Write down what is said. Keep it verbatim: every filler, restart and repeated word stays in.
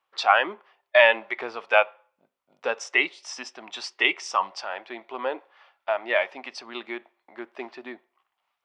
time, and because of that, that staged system just takes some time to implement. Um, yeah, I think it's a really good good thing to do.